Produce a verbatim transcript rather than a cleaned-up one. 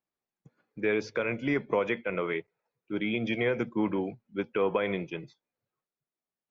There is currently a project underway to re-engineer the Kudu with turbine engines.